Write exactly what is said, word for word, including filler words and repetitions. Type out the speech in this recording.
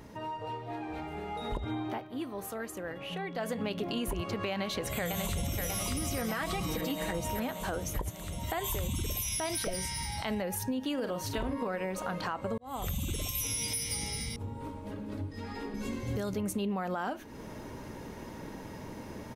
That evil sorcerer sure doesn't make it easy to banish his curse. Use your magic to decurse lampposts, fences, benches, and those sneaky little stone borders on top of the wall. Buildings need more love?